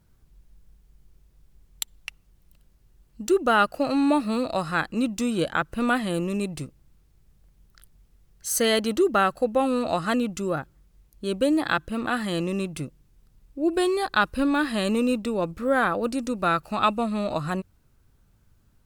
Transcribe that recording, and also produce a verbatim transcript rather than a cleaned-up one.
Dubaako mmɔho ɔha ne du yɛ apem ahannu ne du. Sɛ yɛde dubaako bɔ ho ɔha ne du a, yɛbenya apem ahannu ne du. Wobenya apem ahannu ne du wɔ bere a wode dubaako abɔ ho ɔha ne du.